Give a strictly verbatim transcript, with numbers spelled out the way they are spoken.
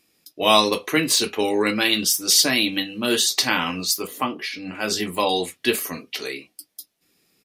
While the principle remains the same in most towns, the function has evolved differently.